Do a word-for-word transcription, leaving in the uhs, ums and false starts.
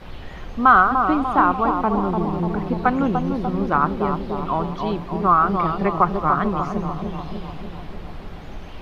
Ma pensavo ai pannolini, perché i pannolini sono usati oggi fino anche a tre quattro anni, se no.